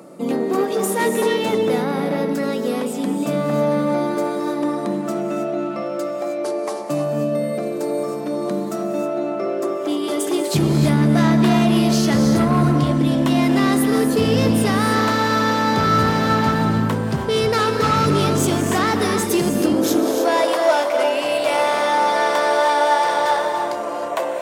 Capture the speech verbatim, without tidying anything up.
Любовью согрета родная земля. Если в чудо поверишь, оно непременно случится и наполнит всю радостью душу твою.